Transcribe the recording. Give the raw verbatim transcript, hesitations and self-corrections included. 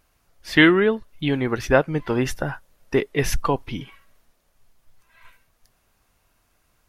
Cyril y Universidad Metodista de Skopie.